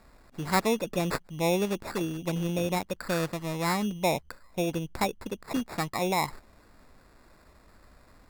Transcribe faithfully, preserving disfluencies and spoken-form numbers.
He huddled against the bole of a tree when he made out the curve of a round bulk holding tight to the tree trunk aloft.